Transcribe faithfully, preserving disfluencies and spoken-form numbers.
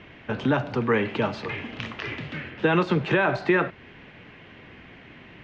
Rätt lätt att breaka alltså. Det enda som krävs det är att